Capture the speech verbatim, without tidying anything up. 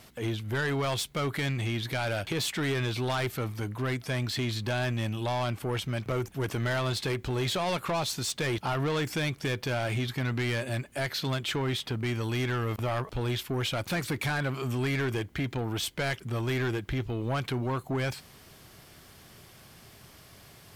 He's very well spoken. He's got a history in his life of the great things he's done in law enforcement, both with the Maryland State Police, all across the state. I really think that uh, he's going to be a, an excellent choice to be the leader of our police force. I think the kind of the leader that people respect, the leader that people want to work with.